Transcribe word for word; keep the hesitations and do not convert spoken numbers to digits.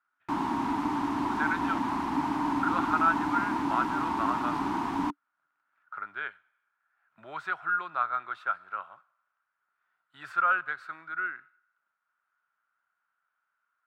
그때는요, 그 하나님을 맞으러 나아갔습니다. 그런데 모세 홀로 나간 것이 아니라 이스라엘 백성들을